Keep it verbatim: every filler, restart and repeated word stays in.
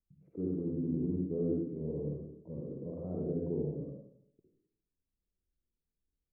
strictly do research or, or, or how did that go about?